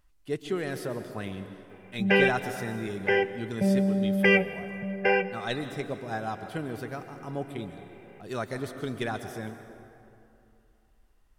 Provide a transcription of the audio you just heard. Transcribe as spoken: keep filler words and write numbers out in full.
Get your ass out of the plane and get out to San Diego. You're going to sit with me for a while. Now, I didn't take up that opportunity. I was like, I- I'm okay now. Like, I just couldn't get out to San Diego.